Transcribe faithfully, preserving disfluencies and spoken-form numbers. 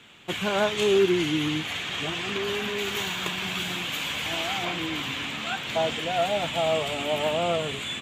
उरी पगला हवा